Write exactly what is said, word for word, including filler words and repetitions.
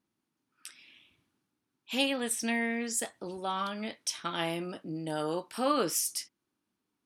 Hey listeners, long time no post.